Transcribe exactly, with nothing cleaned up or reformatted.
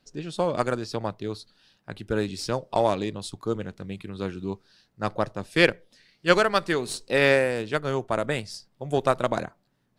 Deixa eu só agradecer ao Matheus aqui pela edição, ao Ale, nosso câmera também, que nos ajudou na quarta-feira. E agora, Matheus, é, já ganhou parabéns? Vamos voltar a trabalhar.